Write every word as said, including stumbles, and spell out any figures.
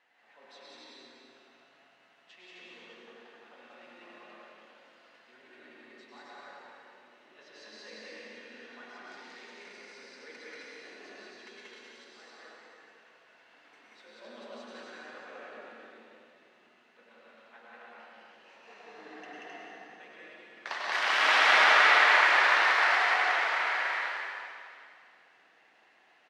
helps you change your mood from thinking your it's my life. As a sensation, my sensation is a great sensation. So it's almost less than that.